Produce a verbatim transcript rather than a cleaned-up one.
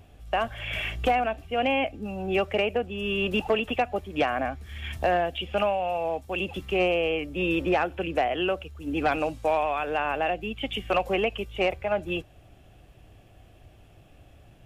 che è un'azione, io credo, di, di politica quotidiana. Eh, ci sono politiche di, di alto livello che quindi vanno un po' alla, alla radice, ci sono quelle che cercano di